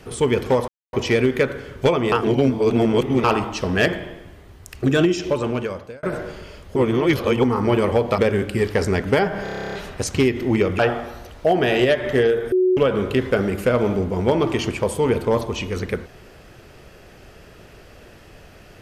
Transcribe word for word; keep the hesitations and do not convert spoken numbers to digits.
a szovjet harckocsi erőket valamilyen módon állítsa meg, ugyanis az a magyar terv, hogy a román magyar határerők érkeznek be, ez két újabb, amelyek tulajdonképpen még felvonulóban vannak, és hogyha a szovjet harckocsik ezeket